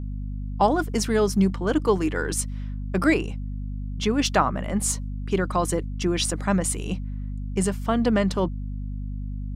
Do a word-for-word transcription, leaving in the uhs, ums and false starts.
All of Israel's new political leaders agree. Jewish dominance, Peter calls it Jewish supremacy, is a fundamental